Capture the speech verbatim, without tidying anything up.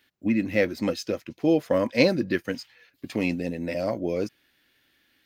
we didn't have as much stuff to pull from. And the difference between then and now was